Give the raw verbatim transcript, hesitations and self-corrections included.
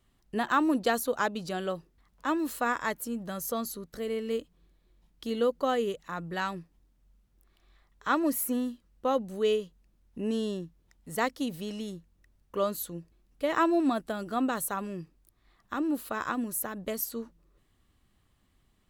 Na amu já so Abidjan lɔ, amu fá ati dansɔ́ su trélélé kilókɔ́ e ablaŋu. Amu si pɔ́ bwé ni Zaki-Vili klɔ́nsu. Kɛ́ amu mɔ́tɔn gán bá sámu, amu fá amu sá bɛ́sú.